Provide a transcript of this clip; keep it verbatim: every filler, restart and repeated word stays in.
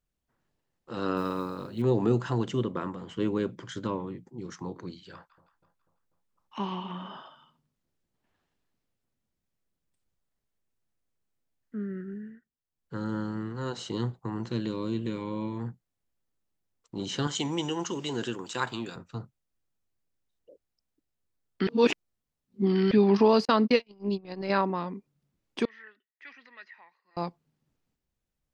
呃，因为我没有看过旧的版本，所以我也不知道有什么不一样。啊，嗯，嗯，那行，我们再聊一聊，你相信命中注定的这种家庭缘分？嗯我嗯，比如说像电影里面那样吗？就是就是这么巧合。